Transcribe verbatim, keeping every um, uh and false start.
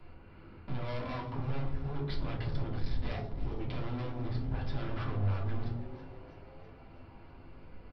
No, our growth looks like it's on a step. We'll be going along this plateau for a while.